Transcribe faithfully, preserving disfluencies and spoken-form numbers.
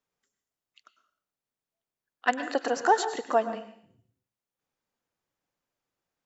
Анекдот расскажешь прикольный?